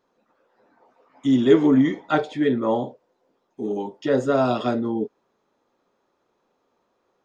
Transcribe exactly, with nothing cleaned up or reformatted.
Il évolue actuellement au Casarano.